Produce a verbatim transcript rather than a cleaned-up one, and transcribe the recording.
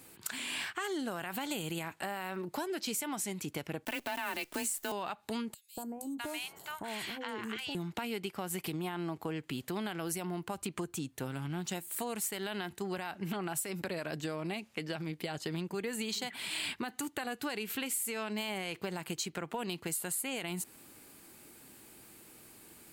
Allora Valeria, ehm, quando ci siamo sentite per preparare questo appuntamento eh, eh, hai un paio di cose che mi hanno colpito. Una la usiamo un po' tipo titolo, no? Cioè forse la natura non ha sempre ragione, che già mi piace, mi incuriosisce, ma tutta la tua riflessione è quella che ci proponi questa sera.